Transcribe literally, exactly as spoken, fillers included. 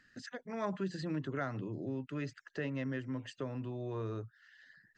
Será que não é um twist assim muito grande? O, o twist que tem é mesmo a questão do,